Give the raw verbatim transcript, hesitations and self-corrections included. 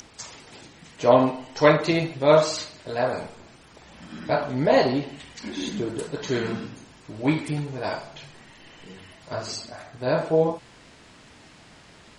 John twenty, verse eleven. But Mary stood at the tomb, weeping without. As therefore